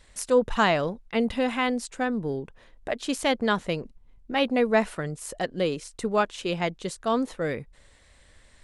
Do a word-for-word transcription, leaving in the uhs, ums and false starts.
still pale, and her hands trembled, but she said nothing, made no reference, at least, to what she had just gone through.